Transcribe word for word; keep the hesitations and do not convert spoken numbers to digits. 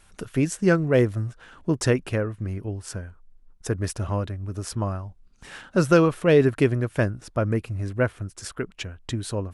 that feeds the young ravens will take care of me also," said Mister Harding with a smile, as though afraid of giving offence by making his reference to Scripture too solemn.